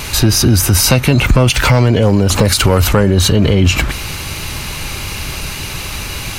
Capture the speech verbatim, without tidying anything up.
This is the second most common illness next to arthritis in aged people.